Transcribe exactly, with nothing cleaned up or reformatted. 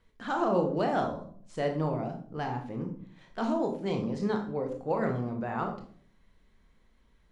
"Oh, well," said Nora, laughing, "the whole thing is not worth quarrelling about."